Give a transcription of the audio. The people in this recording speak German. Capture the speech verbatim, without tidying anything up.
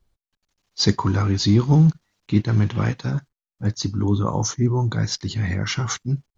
Säkularisierung geht damit weiter als die bloße Aufhebung geistlicher Herrschaften.